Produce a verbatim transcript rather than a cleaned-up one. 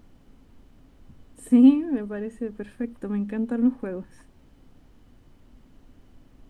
Sí, me parece perfecto, me encantan los juegos.